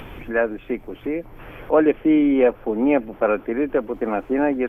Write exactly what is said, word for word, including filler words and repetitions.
δύο χιλιάδες είκοσι όλη αυτή η αφωνία που παρατηρείται από την Αθήνα για